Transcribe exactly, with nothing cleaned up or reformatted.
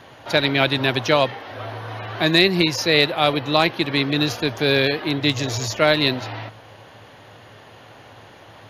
telling me I didn't have a job. And then he said, I would like you to be Minister for Indigenous Australians.